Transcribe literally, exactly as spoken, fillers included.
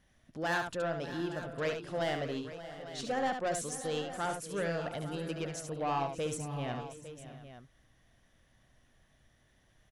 laughter on the eve of a great calamity. She got up restlessly, crossed the room, and leaned against the wall, facing him.